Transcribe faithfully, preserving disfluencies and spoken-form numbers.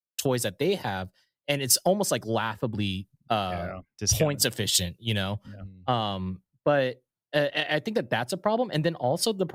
toys that they have, and it's almost like laughably uh, yeah, points efficient, you know. Yeah. Um, but I, I think that that's a problem, and then also the